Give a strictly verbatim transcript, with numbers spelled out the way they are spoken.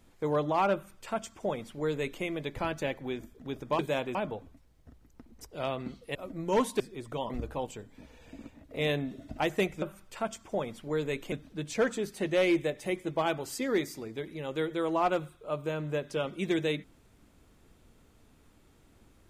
There were a lot of touch points where they came into contact with, with the Bible. That is the Bible. Um, and most of it is gone from the culture. And I think the touch points where they can, the churches today that take the Bible seriously, there, you know, there, there are a lot of, of them that um, either they